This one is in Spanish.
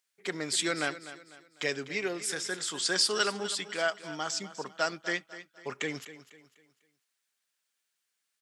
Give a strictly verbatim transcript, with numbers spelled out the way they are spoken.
que menciona que The Beatles es el suceso de la música más importante porque